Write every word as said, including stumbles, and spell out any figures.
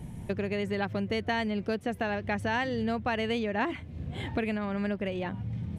Yo creo que desde la Fonteta, en el coche hasta la Casal, no paré de llorar, porque no, no me lo creía.